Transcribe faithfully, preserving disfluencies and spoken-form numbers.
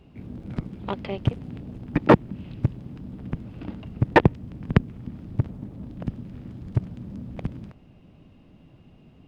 I'll take it.